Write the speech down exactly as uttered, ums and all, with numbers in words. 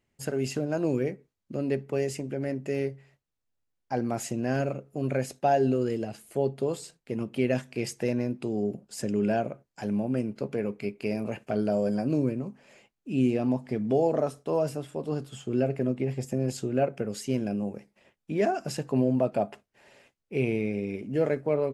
servicio en la nube donde puedes simplemente almacenar un respaldo de las fotos que no quieras que estén en tu celular al momento, pero que queden respaldados en la nube, ¿no? Y digamos que borras todas esas fotos de tu celular que no quieres que estén en el celular, pero sí en la nube. Y ya haces como un backup. Eh, yo recuerdo